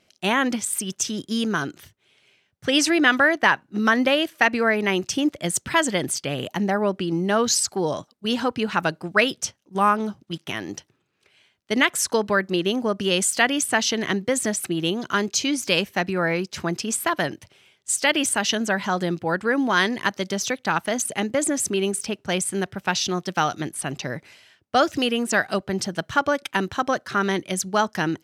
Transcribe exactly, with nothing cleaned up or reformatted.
and C T E Month. Please remember that Monday, February nineteenth is President's Day, and there will be no school. We hope you have a great long weekend. The next school board meeting will be a study session and business meeting on Tuesday, February twenty-seventh. Study sessions are held in Boardroom one at the district office, and business meetings take place in the Professional Development Center. Both meetings are open to the public, and public comment is welcome